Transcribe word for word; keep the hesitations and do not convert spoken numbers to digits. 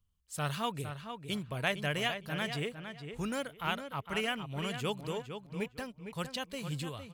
ᱥᱟᱨᱦᱟᱣ ᱜᱮ! ᱤᱧ ᱵᱟᱰᱟᱭ ᱫᱟᱲᱮᱭᱟᱜ ᱠᱟᱱᱟ ᱡᱮ ᱦᱩᱱᱟᱹᱨ ᱟᱨ ᱟᱯᱲᱮᱭᱟᱱ ᱢᱚᱱᱚᱡᱳᱜ ᱫᱚ ᱢᱤᱫᱴᱟᱝ ᱠᱷᱚᱨᱪᱟᱛᱮ ᱦᱤᱡᱩᱜᱼᱟ ᱾